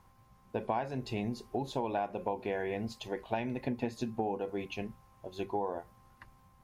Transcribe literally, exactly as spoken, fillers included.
The Byzantines also allowed the Bulgarians to reclaim the contested border region of Zagora.